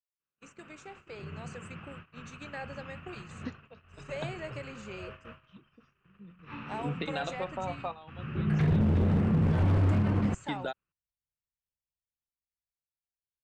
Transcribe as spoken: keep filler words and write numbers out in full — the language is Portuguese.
Isso que o bicho é feio. Nossa, eu fico indignada também com isso. Feio daquele jeito. Há um Não tem nada pra projeto falar, de. falar uma coisa Não, não tem nada que que salve. dá